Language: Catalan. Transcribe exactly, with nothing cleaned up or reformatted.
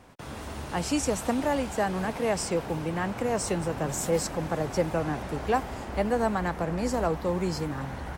Així, si estem realitzant una creació combinant creacions de tercers, com per exemple un article, hem de demanar permís a l'autor original.